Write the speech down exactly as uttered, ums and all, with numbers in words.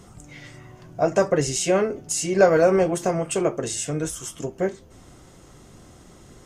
Alta precisión, sí, la verdad me gusta mucho la precisión de estos troopers.